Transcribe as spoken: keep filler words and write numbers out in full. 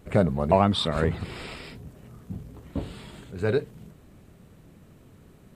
kind of money. Oh, I'm sorry. Is that it?